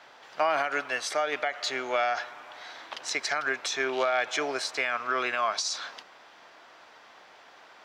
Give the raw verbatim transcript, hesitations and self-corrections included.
nine hundred and then slowly back to uh, six hundred to uh, jewel this down really nice.